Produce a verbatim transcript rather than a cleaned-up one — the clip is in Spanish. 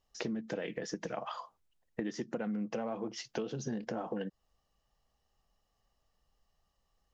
que me traiga ese trabajo. Es decir, para mí un trabajo exitoso es en el trabajo en el